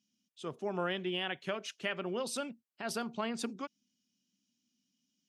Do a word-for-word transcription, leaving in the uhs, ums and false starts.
So former Indiana coach Kevin Wilson has them playing some good